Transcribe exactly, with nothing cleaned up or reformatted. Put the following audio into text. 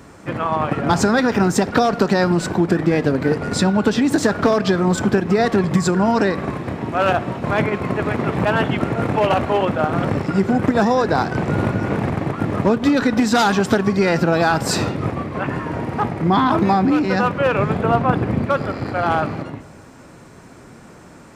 Che noia. Ma secondo me perché non si è accorto che è uno scooter dietro, perché se un motociclista si accorge di avere uno scooter dietro, il disonore... Guarda, ma che dite questo scana gli puppo la coda. Gli puppi la coda. Oddio che disagio starvi dietro, ragazzi. Mamma mia. Davvero, non ce la faccio, mi scoccio a superarlo.